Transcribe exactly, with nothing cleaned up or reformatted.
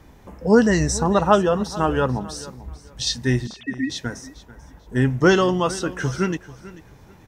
Öyle insanlar ha uyarmışsın ha uyarmamışsın. Bir şey değiş, değişmez. E, böyle olmazsa küfrün